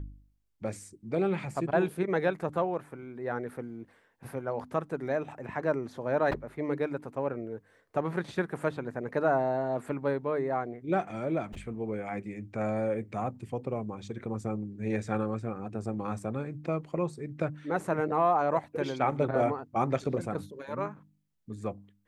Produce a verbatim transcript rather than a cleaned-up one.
بس ده اللي انا طب هل حسيته. في مجال تطور في ال... يعني في ال... في لو اخترت اللي هي الح- الحاجة الصغيرة هيبقى في مجال للتطور ان طب افرض الشركة فشلت انا كده في الباي باي يعني. لا لا، مش في البابايا عادي. انت انت قعدت فتره مع شركه مثلا، هي سنه مثلا، قعدت مثلا معاها سنه، انت خلاص انت مثلا اه رحت فريش، عندك بقى لل بقى عندك خبره الشركة سنه، فاهم؟ الصغيرة. بالظبط.